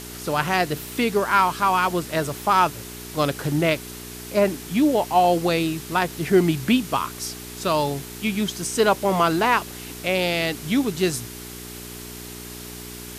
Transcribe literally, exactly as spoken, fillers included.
So I had to figure out how I was, as a father, going to connect. And you will always like to hear me beatbox. So you used to sit up on my lap and you would just